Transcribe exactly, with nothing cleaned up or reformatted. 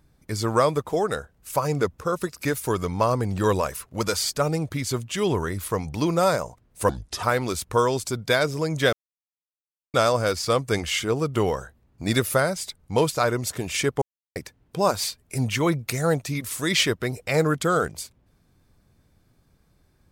is around the corner. Find the perfect gift for the mom in your life with a stunning piece of jewelry from Blue Nile. From timeless pearls to dazzling gems, Blue Nile has something she'll adore. Need it fast? Most items can ship overnight. Plus, enjoy guaranteed free shipping and returns.